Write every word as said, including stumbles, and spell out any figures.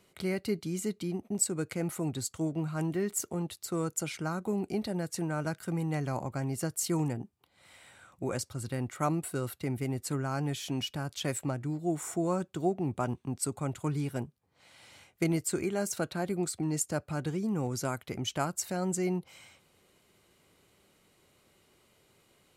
klärte, diese dienten zur Bekämpfung des Drogenhandels und zur Zerschlagung internationaler krimineller Organisationen. U S-Präsident Trump wirft dem venezolanischen Staatschef Maduro vor, Drogenbanden zu kontrollieren. Venezuelas Verteidigungsminister Padrino sagte im Staatsfernsehen,